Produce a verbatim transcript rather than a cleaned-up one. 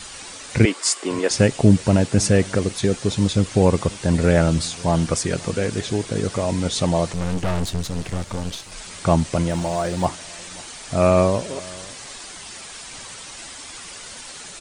Rich-Team ja se kumppaneiden seikkailut sijoittuu semmoisen Forgotten Realms-fantasiatodellisuuteen, joka on myös samalla tämmöinen Dungeons and Dragons-kampanjamaailma. Uh,